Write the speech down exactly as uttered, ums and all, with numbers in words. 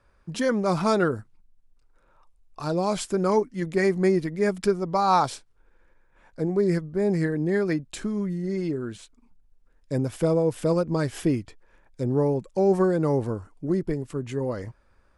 Jim the Hunter. I lost the note you gave me to give to the boss, and we have been here nearly two years." And the fellow fell at my feet and rolled over and over, weeping for joy.